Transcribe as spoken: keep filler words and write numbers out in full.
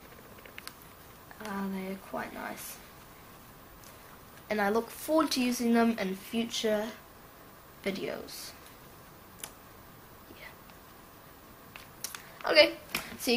Uh, they're quite nice. And I look forward to using them in future videos. Yeah. Okay. See you.